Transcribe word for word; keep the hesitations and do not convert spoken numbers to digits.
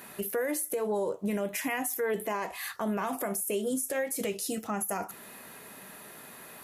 First, they will, you know, transfer that amount from SavingStar to the coupons dot com.